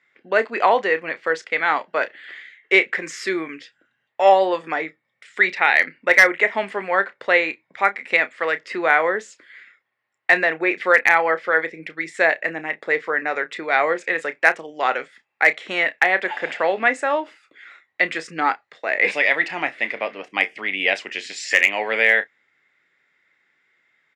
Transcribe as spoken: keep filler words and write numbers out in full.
like we all did when it first came out, but it consumed all of my free time. Like, I would get home from work, play Pocket Camp for like two hours, and then wait for an hour for everything to reset, and then I'd play for another two hours, and it's like, that's a lot of, I can't, I have to control myself and just not play. It's like, every time I think about with my three D S, which is just sitting over there,